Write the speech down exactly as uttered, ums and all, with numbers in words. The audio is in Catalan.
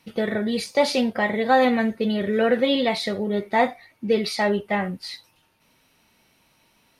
El terrorista s'encarrega de mantenir l'ordre i la seguretat dels habitants.